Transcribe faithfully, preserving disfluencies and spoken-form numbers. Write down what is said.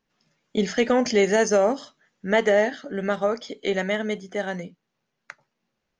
Il fréquente les Açores, Madère, le Maroc et la mer Méditerranée.